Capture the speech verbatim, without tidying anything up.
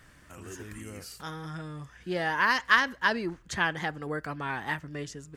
A little piece. Uh-huh. Yeah, I, I, I be trying to having to work on my affirmations